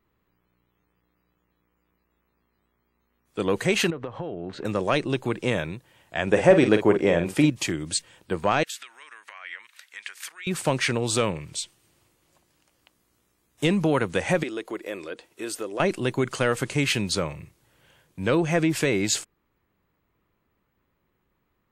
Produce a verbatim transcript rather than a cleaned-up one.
The location of the holes in the light liquid in and the heavy liquid in feed tubes divides the rotor volume into three functional zones. Inboard of the heavy liquid inlet is the light liquid clarification zone. No heavy phase